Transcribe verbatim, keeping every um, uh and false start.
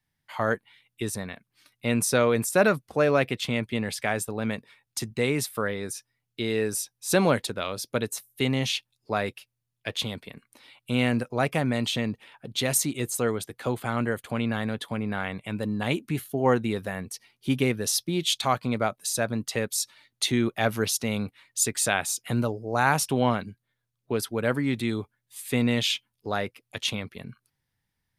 heart is in it. And so instead of play like a champion or sky's the limit, today's phrase is similar to those, but it's finish like a champion. And like I mentioned, Jesse Itzler was the co-founder of twenty-nine oh twenty-nine. And the night before the event, he gave this speech talking about the seven tips to Everesting success. And the last one was, whatever you do, finish like a champion.